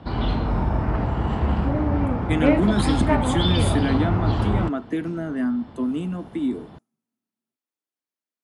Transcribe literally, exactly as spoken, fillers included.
En algunas inscripciones se la llama tía materna de Antonino Pío.